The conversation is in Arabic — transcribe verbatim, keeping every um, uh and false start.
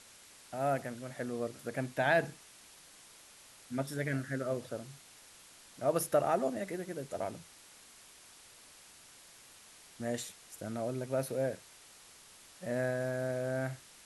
اه كان جون حلو برضه، ده كان تعادل. الماتش ده كان حلو قوي بصراحه. اه بس طرقع لهم، هي كده كده طرقع لهم. ماشي استنى اقول لك بقى سؤال. آه